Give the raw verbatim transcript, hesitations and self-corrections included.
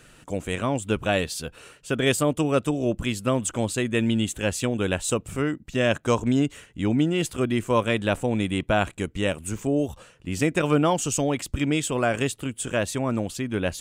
Conférence de presse. S'adressant tour à tour au président du conseil d'administration de la Sopfeu, Pierre Cormier, et au ministre des Forêts, de la Faune et des Parcs, Pierre Dufour, les intervenants se sont exprimés sur la restructuration annoncée de la